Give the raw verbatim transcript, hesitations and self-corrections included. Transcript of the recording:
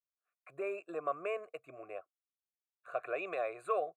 כדי לממן את אימוניה. חקלאים מהאזור